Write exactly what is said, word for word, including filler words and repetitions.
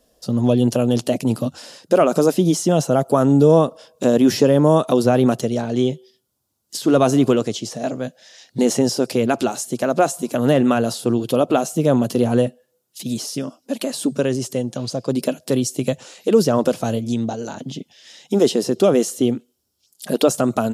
non voglio entrare nel tecnico, però la cosa fighissima sarà quando eh, riusciremo a usare i materiali sulla base di quello che ci serve, nel senso che la plastica la plastica non è il male assoluto, la plastica è un materiale fighissimo perché è super resistente a un sacco di caratteristiche e lo usiamo per fare gli imballaggi. Invece se tu avessi la tua stampante